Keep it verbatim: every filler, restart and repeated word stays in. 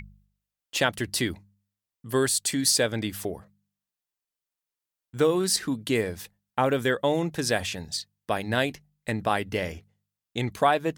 Chapter two, verse two seventy-four. Those who give out of their own possessions by night and by day, in private